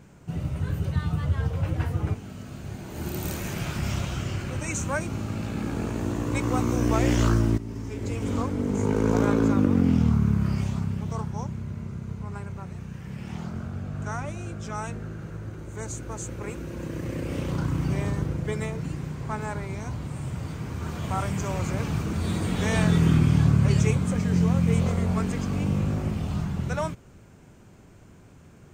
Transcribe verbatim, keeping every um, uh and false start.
Today's ride, Click one two five kay James to. Maraming sama. Motor ko. Ang line up natin. Kay John Vespa Spring. Then Benelli Panarea. Parang Joseph. Then kay James as usual. Daily one sixty. Dalawang